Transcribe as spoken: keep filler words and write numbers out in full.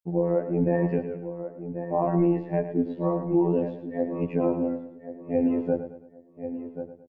were invented. Armies had to throw bullets at each other, and if